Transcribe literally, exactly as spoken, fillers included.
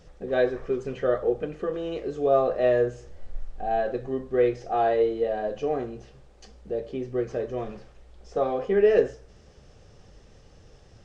the guys at Cleveland Central opened for me, as well as uh, the group breaks I uh, joined, the keys breaks I joined. So here it is.